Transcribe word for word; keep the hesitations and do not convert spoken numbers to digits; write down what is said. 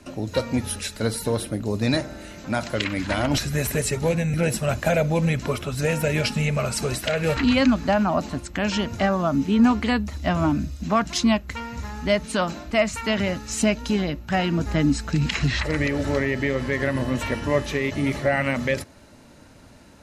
utakmicu četrdeset osme godine na Kalemegdanu. šezdeset treće godine igrali smo na Karaburnu i pošto Zvezda još nije imala svoj stadion. I jednog dana otac kaže, evo vam vinograd, evo vam voćnjak, deco, testere, sekire, pravimo tenisko igrište. Prvi ugovor je bio dve gramofonske ploče i hrana bez...